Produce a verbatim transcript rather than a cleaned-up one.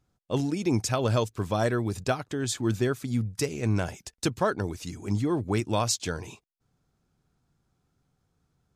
A leading telehealth provider with doctors who are there for you day and night to partner with you in your weight loss journey.